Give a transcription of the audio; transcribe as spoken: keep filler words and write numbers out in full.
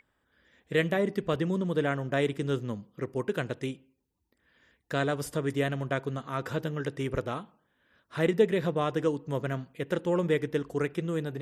രണ്ടായിരത്തി പതിമൂന്ന് മുതലാണ് ഉണ്ടായിരിക്കുന്നതെന്നും റിപ്പോർട്ട് കണ്ടെത്തി. കാലാവസ്ഥാ വ്യതിയാനമുണ്ടാക്കുന്ന ആഘാതങ്ങളുടെ തീവ്രത, ഹരിതഗ്രഹ വാതക ഉദ്വമനം എത്രത്തോളം വേഗത്തിൽ കുറയ്ക്കുന്നു എന്നതിനെ